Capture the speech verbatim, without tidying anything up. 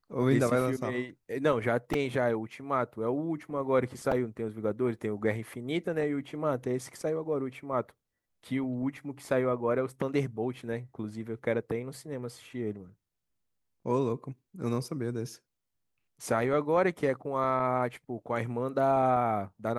Ou ainda Esse vai filme lançar? aí. é, Não, já tem, já é o Ultimato. É o último agora que saiu. Não tem os Vingadores, tem o Guerra Infinita, né? E o Ultimato. É esse que saiu agora, o Ultimato. Que o último que saiu agora é os Thunderbolt, né? Inclusive, eu quero até ir no cinema assistir ele, mano. Ô, louco. Eu não sabia desse. Saiu agora, que é com a, tipo, com a irmã da, da